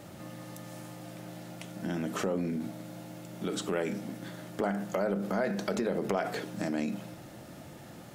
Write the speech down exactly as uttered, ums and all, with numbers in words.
and the chrome looks great. Black. I had a, I, had, I did have a black M eight